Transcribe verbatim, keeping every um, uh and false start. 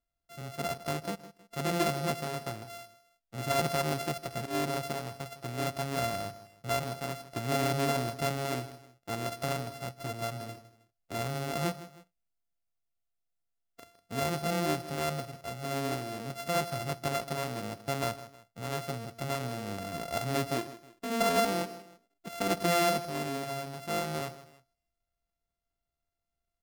الفرقة بتاعته، فده اللي بيعمله في الوطن. مش عارف أعمل شيفت كارير مثلا أخش كلية تانية بعد خلاص الكلية دي ولا أكمل ولا أشتغل بشهادتي ولا أعمل إيه؟ يعني أهو يعني زي كمان زي مستوى شهادات طلع طبعا من المجتمع مناسب طبعا من أهميته.